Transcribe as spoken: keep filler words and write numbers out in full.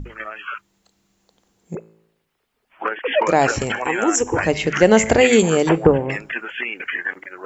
Gracias. А музыку хочу для настроения ледового.